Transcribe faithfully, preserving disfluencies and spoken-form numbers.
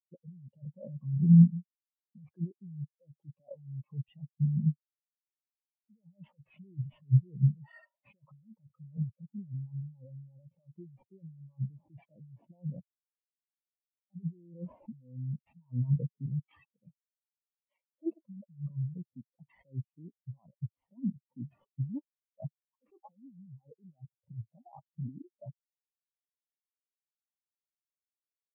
en kanske ögonbrynen. Jag skulle inte tycka om fortsättningen. Jag har fått flygförbud, så jag kommer inte att kunna åka till England imorgon när jag har klart inspelningen av det sista inslaget. Abigiros mun knallade till ett streck. Tänk att hon en gång betytt att Sophie var ett framtidslyfte, och så kom hon här i lätt privatlivet.